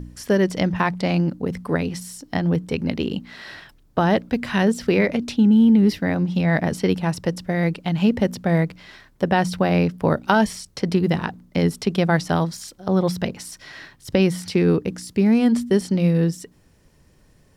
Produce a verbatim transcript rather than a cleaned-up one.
so that it's impacting with grace and with dignity. But because we're a teeny newsroom here at CityCast Pittsburgh and Hey Pittsburgh, the best way for us to do that is to give ourselves a little space, space to experience this news